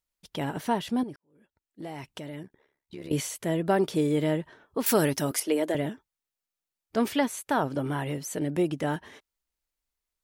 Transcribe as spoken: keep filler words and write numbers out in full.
Vilka affärsmänniskor, läkare, jurister, bankirer och företagsledare. De flesta av de här husen är byggda